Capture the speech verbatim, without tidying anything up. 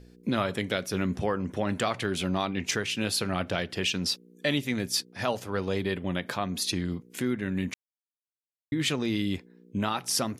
No, I think that's an important point. Doctors are not nutritionists, they're not dietitians. Anything that's health related when it comes to food or nutrition, usually not something